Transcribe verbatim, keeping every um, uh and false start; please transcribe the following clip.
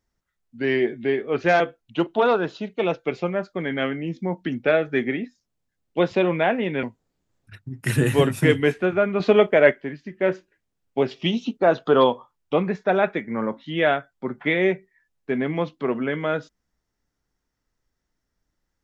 De, de, o sea, yo puedo decir que las personas con enanismo pintadas de gris puede ser un alien, hermano, porque me estás dando solo características, pues físicas, pero ¿dónde está la tecnología? ¿Por qué tenemos problemas